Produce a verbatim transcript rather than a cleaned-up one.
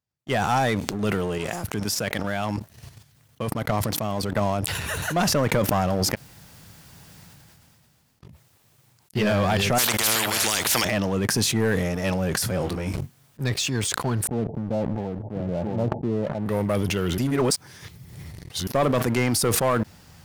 Yeah, I literally, after the second round, both my conference finals are gone. My Stanley Cup finals. You yeah, know, I tried to go with like some analytics this year, and analytics failed me. Next year's coin flip and dartboard. Yeah, next year I'm going by the jersey. You know what's thought about the game so far?